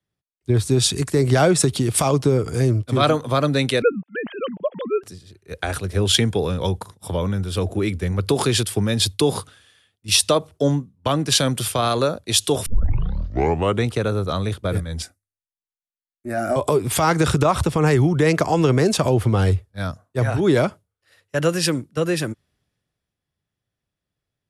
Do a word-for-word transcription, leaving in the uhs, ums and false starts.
Dus, dus ik denk juist dat je fouten... Hey, waarom, waarom denk jij... Het is eigenlijk heel simpel en ook gewoon, en dat is ook hoe ik denk. Maar toch is het voor mensen toch... Die stap om bang te zijn om te falen is toch... Waar denk jij dat het aan ligt bij ja. de mensen? Ja, oh, oh, vaak de gedachte van... Hey, hoe denken andere mensen over mij? Ja, ja, ja. boeien. Ja, dat is hem. Dat is hem.